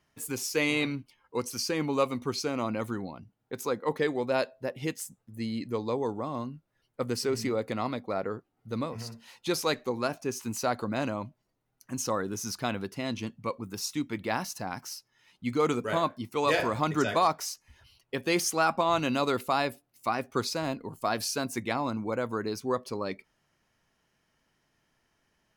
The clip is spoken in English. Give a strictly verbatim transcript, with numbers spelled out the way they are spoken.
it's the same, oh, it's the same eleven percent on everyone. It's like, okay, well, that that hits the the lower rung of the socioeconomic ladder the most. Mm-hmm. Just like the leftists in Sacramento, and sorry, this is kind of a tangent, but with the stupid gas tax, you go to the right. pump, you fill up yeah, for a hundred exactly. bucks. If they slap on another five five percent or five cents a gallon, whatever it is, we're up to like